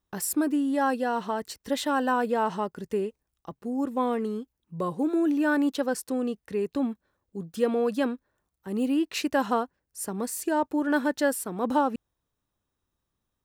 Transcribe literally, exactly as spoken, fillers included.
अस्मदीयायाः चित्रशालायाः कृते अपूर्वाणि बहुमूल्यानि च वस्तूनि क्रेतुम् उद्यमोऽयं अनिरीक्षितः समस्यापूर्णः च समभावि।